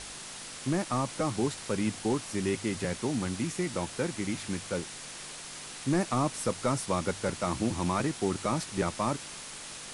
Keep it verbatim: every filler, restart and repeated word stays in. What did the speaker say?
मैं आपका होस्ट फरीदकोट जिले के जैतो मंडी से डॉक्टर गिरीश मित्तल। मैं आप सबका स्वागत करता हूं हमारे पॉडकास्ट व्यापार